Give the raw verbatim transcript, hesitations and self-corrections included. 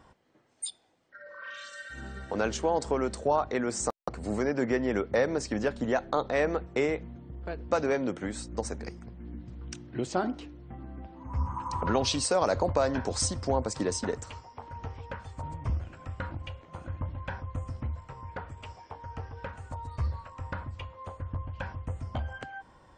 On a le choix entre le trois et le cinq. Vous venez de gagner le M, ce qui veut dire qu'il y a un M et pas de M de plus dans cette grille. Le cinq. Blanchisseur à la campagne pour six points parce qu'il a six lettres.